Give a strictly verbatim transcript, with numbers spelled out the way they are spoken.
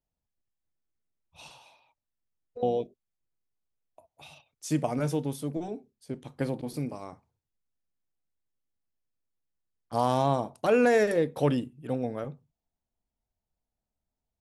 어, 집 안에서도 쓰고 집 밖에서도 쓴다. 아, 빨래 거리 이런 건가요?